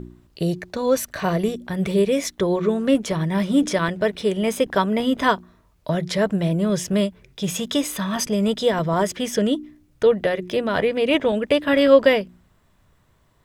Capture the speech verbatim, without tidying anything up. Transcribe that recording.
एक तो उस खाली अंधेरे स्टोर रूम में जाना ही जान पर खेलने से कम नहीं था और जब मैंने उसमें किसी के सांस लेने की आवाज भी सुनी तो डर के मारे मेरे रोंगटे खड़े हो गए।